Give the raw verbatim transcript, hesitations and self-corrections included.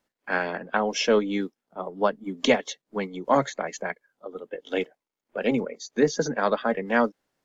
and I'll show you uh, what you get when you oxidize that a little bit later. But anyways, this is an aldehyde, and now